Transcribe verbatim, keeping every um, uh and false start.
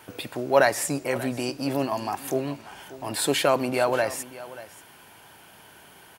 People, what I see every day, even on my phone, on social media, what I see.